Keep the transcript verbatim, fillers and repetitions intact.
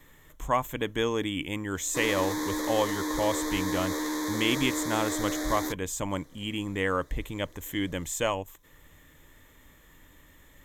profitability in your sale with all your costs being done. Maybe it's not as much profit as someone eating there or picking up the food themselves.